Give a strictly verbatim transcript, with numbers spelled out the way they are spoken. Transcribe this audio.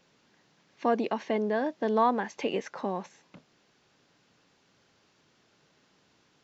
for the offender the law must take its course